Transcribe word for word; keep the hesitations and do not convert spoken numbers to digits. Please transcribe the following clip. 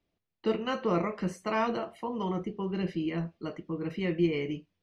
Tornato a Roccastrada fonda una tipografia, la Tipografia Vieri.